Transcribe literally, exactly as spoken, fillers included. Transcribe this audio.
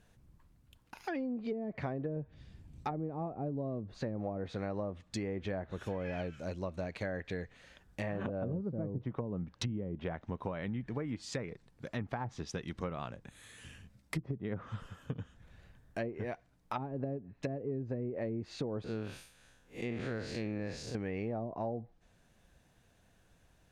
I mean, yeah, kind of. I mean, I, I love Sam Waterston. I love D A Jack McCoy. I I love that character. And uh, I love the so, fact that you call him D A Jack McCoy, and you, the way you say it, the emphasis that you put on it. Continue. I, yeah, I, that that is a, a source of interestingness to me. I'll, I'll